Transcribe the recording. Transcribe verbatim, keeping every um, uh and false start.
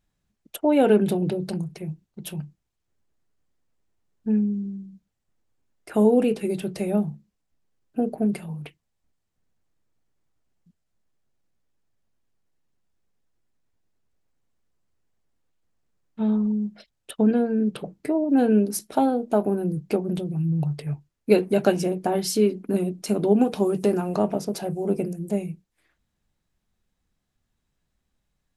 초여름 정도였던 것 같아요. 그쵸? 음, 겨울이 되게 좋대요. 홍콩 겨울이. 아, 저는 도쿄는 습하다고는 느껴본 적이 없는 것 같아요. 이게 약간 이제 날씨, 네, 제가 너무 더울 땐 안 가봐서 잘 모르겠는데,